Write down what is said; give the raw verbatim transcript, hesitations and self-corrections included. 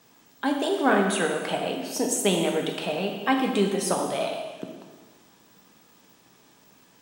I think rhymes are okay, since they never decay. I could do this all day.